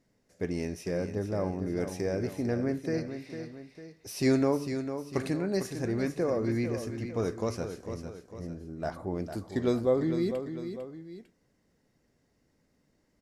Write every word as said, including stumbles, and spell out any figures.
experiencia de la universidad y finalmente, si uno, porque no necesariamente va a vivir ese tipo de cosas en, en la juventud que los va a vivir,